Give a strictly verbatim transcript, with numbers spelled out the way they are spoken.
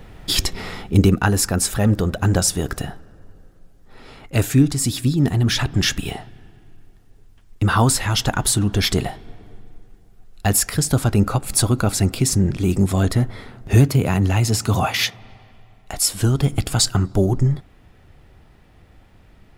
in dem alles ganz fremd und anders wirkte. Er fühlte sich wie in einem Schattenspiel. Im Haus herrschte absolute Stille. Als Christopher den Kopf zurück auf sein Kissen legen wollte, hörte er ein leises Geräusch, als würde etwas am Boden